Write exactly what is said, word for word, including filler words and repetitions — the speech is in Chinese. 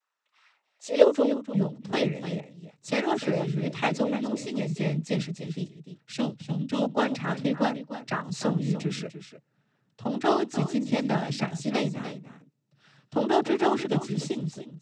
激流中有太原，乾隆时与太宗隆熙年间进士及第，授同州观察推官长宋玉之事。同州即今天的陕西渭南。同州知州是个急性子，